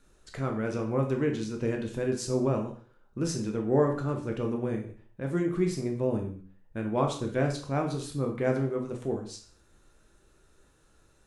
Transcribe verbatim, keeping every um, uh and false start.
His comrades on one of the ridges that they had defended so well listened to the roar of conflict on the wing, ever increasing in volume, and watched the vast clouds of smoke gathering over the force.